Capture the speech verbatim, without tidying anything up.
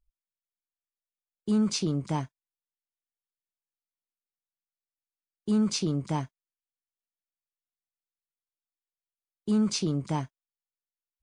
Incinta. Incinta. Incinta.